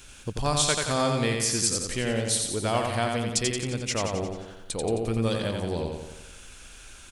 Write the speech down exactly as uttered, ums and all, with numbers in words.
The Pasha Khan makes his appearance without having taken the trouble to open the envelope.